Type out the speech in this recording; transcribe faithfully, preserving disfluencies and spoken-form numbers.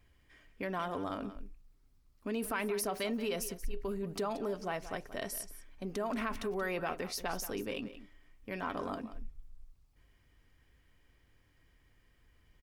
You're not alone. When you find yourself envious of people who don't live life like this and don't have to worry about their spouse leaving, you're not alone.